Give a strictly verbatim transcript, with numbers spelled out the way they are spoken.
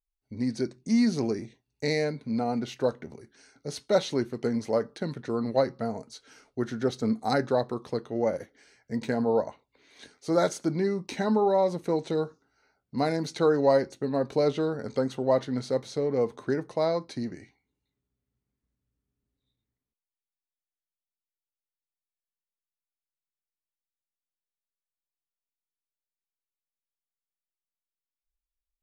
needs it easily and non-destructively, especially for things like temperature and white balance, which are just an eyedropper click away in Camera Raw. So that's the new Camera Raw as a filter. My name is Terry White. It's been my pleasure, and thanks for watching this episode of Creative Cloud T V.